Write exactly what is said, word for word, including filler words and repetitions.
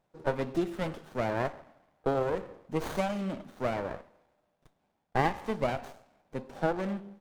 of a different flower or the same flower. After that, the pollen